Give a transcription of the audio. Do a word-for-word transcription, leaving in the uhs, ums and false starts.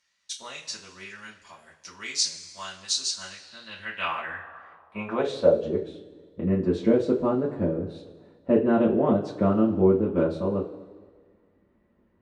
Explain to the reader in part the reason why Missus Huntington and her daughter, English subjects, and in distress upon the coast, had not at once gone on board the vessel of